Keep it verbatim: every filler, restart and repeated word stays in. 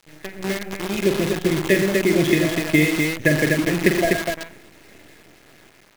y los procesos internos que consideramos que están perfectamente